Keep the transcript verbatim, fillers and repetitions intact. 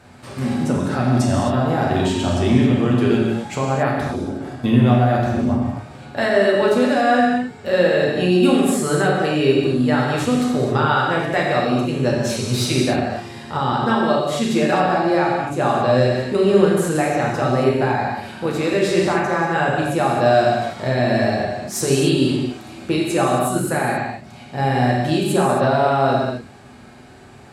你怎么看目前澳大利亚这个时尚界？因为很多人觉得说澳大利亚土，您认为澳大利亚土吗？呃，我觉得，呃，你用词呢可以不一样。你说土嘛，那是代表了一定的情绪的，啊，那我是觉得澳大利亚比较的，用英文词来讲叫 laid back。我觉得是大家呢比较的呃随意，比较自在，呃，比较的。